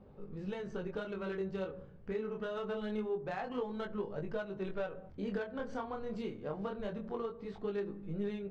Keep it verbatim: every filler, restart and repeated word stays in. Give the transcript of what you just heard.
Vigilance అధికారులు వెల్లడించారు. పేలుడు పదార్థాలన్నీ ఓ బ్యాగ్ లో ఉన్నట్లు అధికారులు తెలిపారు. ఈ ఘటనకు సంబంధించి ఎవరిని అదుపులో తీసుకోలేదు. ఇంజనీరింగ్